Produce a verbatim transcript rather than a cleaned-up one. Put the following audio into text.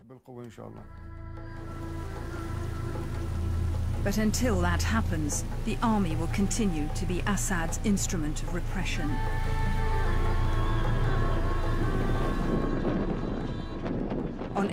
بالقوة إن شاء الله. But until that happens, the army will continue to be Assad's instrument of repression.